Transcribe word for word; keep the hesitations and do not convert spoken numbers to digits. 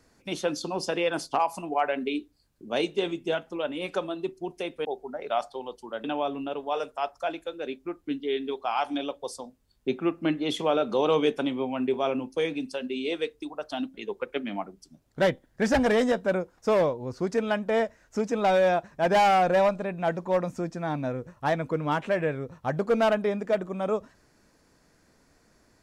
టెక్నీషియన్స్ను సరైన స్టాఫ్ను వాడండి. వైద్య విద్యార్థులు అనేక మంది పూర్తయిపోకుండా ఈ రాష్ట్రంలో చూడండి వాళ్ళు ఉన్నారు. వాళ్ళని తాత్కాలికంగా రిక్రూట్మెంట్ చేయండి. ఒక ఆరు నెలల కోసం రిక్రూట్మెంట్ చేసి వాళ్ళ గౌరవ వేతనం ఇవ్వండి, వాళ్ళని ఉపయోగించండి. ఏ వ్యక్తి కూడా చనిపోయేది ఒకటే మేము అడుగుతున్నాం. రైట్, కృష్ణ గారు ఏం చెప్తారు? సో సూచనలు అంటే సూచనలు అదే రేవంత్ రెడ్డిని అడ్డుకోవడం సూచన అన్నారు. ఆయన కొన్ని మాట్లాడారు. అడ్డుకున్నారంటే ఎందుకు అడ్డుకున్నారు?